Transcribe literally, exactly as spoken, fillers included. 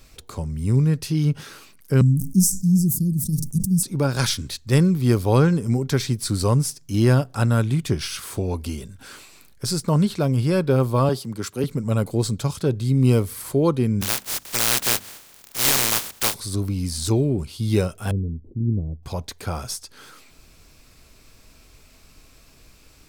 Community ähm, ist diese Folge vielleicht etwas überraschend, denn wir wollen im Unterschied zu sonst eher analytisch vorgehen. Es ist noch nicht lange her, da war ich im Gespräch mit meiner großen Tochter, die mir vor den doch sowieso hier einen Klima-Podcast.